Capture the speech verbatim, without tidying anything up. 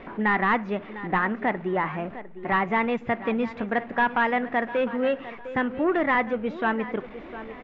अपना राज्य दान कर दिया है। राजा ने सत्यनिष्ठ व्रत का पालन करते हुए संपूर्ण राज्य विश्वामित्र